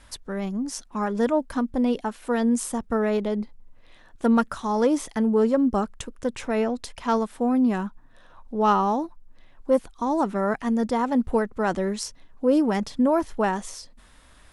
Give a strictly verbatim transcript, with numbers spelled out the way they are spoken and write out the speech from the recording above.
Springs, our little company of friends separated. The Macaulays and William Buck took the trail to California, while, with Oliver and the Davenport brothers, we went northwest.